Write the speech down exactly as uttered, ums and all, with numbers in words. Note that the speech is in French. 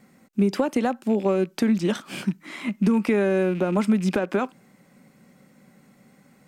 Mais toi, t'es là pour euh, te le dire. Donc, euh, bah, moi, je me dis pas peur.